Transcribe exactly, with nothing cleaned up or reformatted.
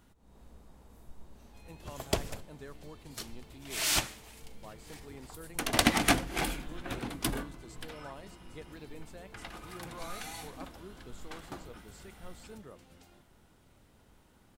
and compact and therefore convenient to use. By simply inserting a grenade used to sterilize, get rid of insects, deodorize, or uproot the sources of the sick house syndrome.